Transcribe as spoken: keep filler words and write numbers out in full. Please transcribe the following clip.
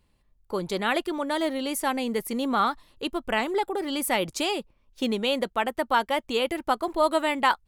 கொஞ்ச நாளைக்கு முன்னால ரிலீஸ் ஆன இந்த சினிமா இப்ப பிரைம்ல கூட ரிலீஸ் ஆயிடுச்சே, இனிமே இந்த படத்த பாக்க தியேட்டர் பக்கம் போக வேண்டாம்.